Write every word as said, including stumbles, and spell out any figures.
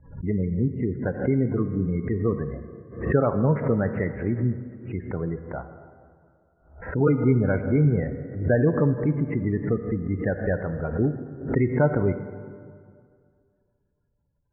единой нитью со всеми другими эпизодами. Все равно, что начать жизнь с чистого листа. Свой день рождения в далеком тысяча девятьсот пятьдесят пятом году, тридцатого